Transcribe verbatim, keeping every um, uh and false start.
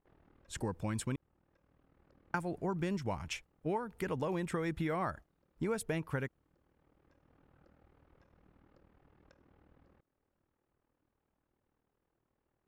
Score points when you travel or binge watch, or get a low intro A P R. U S Bank credit.